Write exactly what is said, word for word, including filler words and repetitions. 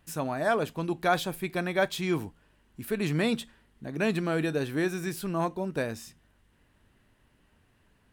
a elas quando o caixa fica negativo. E, felizmente, na grande maioria das vezes, isso não acontece.